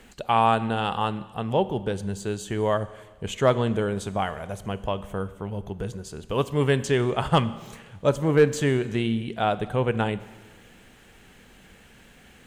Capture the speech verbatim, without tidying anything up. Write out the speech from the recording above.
on uh, on on local businesses who are you know, struggling during this environment. That's my plug for for local businesses. But let's move into um, let's move into the uh, the COVID nineteen.